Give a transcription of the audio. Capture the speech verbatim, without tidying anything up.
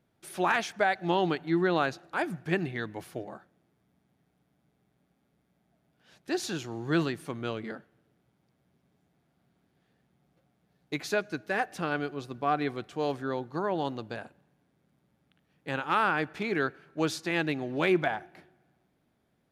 flashback moment, you realize, I've been here before. This is really familiar. Except at that time, it was the body of a twelve-year-old girl on the bed. And I, Peter, was standing way back.